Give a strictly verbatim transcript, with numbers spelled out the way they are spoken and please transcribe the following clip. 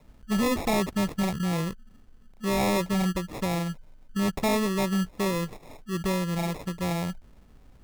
The hillsides must not melt, where I have rambled far, nor call the loving forest, the day that I forgot.